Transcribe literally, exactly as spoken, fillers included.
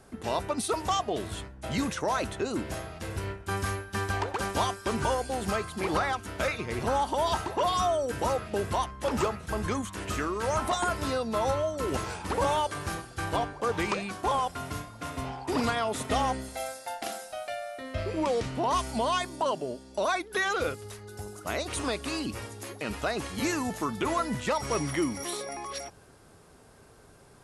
popping some bubbles. You try too. Popping bubbles makes me laugh. Hey, hey, ho, ho, ho. Bubble popping, jumping goose sure are fun, you know. Pop, poppity pop. Now stop. We'll pop my bubble. I did it. Thanks, Mickey. And thank you for doing Jumpin' Goose.